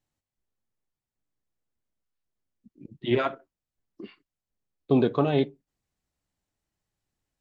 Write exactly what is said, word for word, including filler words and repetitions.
यार तुम देखो ना, एक